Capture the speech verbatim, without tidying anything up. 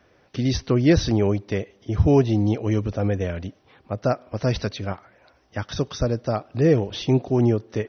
キリストイエスにおいて異邦人に及ぶためであり、また私たちが約束された霊を信仰によって